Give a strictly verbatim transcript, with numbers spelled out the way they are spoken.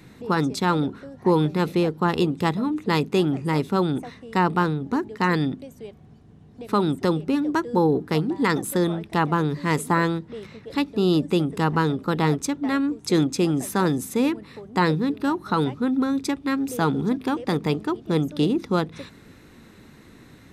Quan trọng, cuộc làm việc qua InCAT-Hub lại tỉnh Hải Phòng, Cao Bằng, Bắc Cạn, Phòng Tổng biên Bắc Bộ, Cánh Lạng Sơn, Cao Bằng, Hà Giang. Khách đi tỉnh Cao Bằng có đang chấp năm chương trình sòn xếp tàng hơn gốc khổng hơn mương chấp năm dòng hơn gốc tàng thành cốc ngân kỹ thuật